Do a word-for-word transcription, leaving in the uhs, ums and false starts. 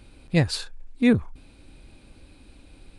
Yes, you.